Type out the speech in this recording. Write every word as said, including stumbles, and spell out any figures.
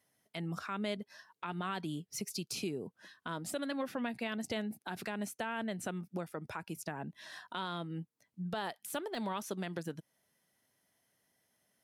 and Muhammad Ahmadi, sixty-two. Um, some of them were from Afghanistan, Afghanistan, and some were from Pakistan. Um, but some of them were also members of the